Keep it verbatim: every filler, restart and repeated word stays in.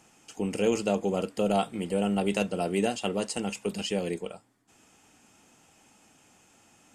Els conreus de cobertora milloren l'hàbitat de la vida salvatge en l'explotació agrícola.